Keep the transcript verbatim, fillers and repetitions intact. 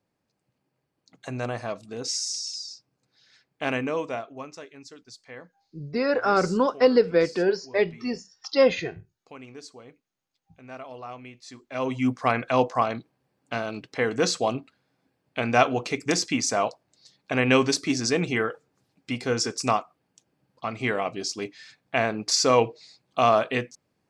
And then I have this. And I know that once I insert this pair, there are no elevators at this station. Pointing this way. And that'll allow me to L U prime L prime and pair this one. And that will kick this piece out. And I know this piece is in here because it's not on here, obviously. And so uh, it